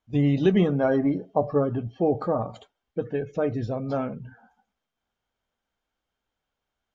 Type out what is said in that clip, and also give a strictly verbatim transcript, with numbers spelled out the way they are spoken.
The Libyan Navy operated four craft, but their fate is unknown.